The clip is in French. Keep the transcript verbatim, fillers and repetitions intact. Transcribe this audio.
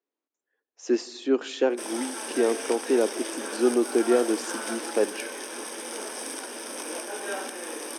C'est sur Chergui qu'est implantée la petite zone hôtelière de Sydney French.